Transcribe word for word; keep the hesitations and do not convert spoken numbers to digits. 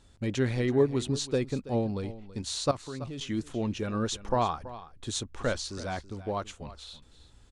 Major Hayward was mistaken only in suffering his youthful and generous pride to suppress his active watchfulness.